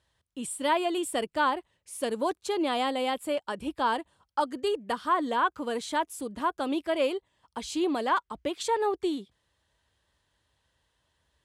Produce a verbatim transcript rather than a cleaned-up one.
Israeli सरकार सर्वोच्च न्यायालयाचे अधिकार अगदी दहा लाख वर्षांत सुद्धा कमी करेल अशी मला अपेक्षा नव्हती.